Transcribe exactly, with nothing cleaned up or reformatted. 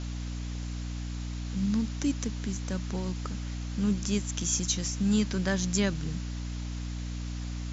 Ну ты-то пиздаболка, ну детский сейчас нету дождя блин